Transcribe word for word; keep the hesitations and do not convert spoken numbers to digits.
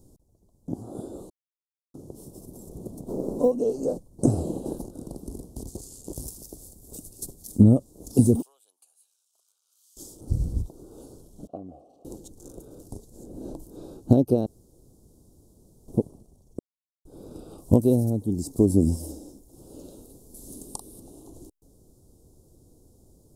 Okay, yeah. No, it's a frozen cat. Um, hi cat. Oh. Okay, I have to dispose of it.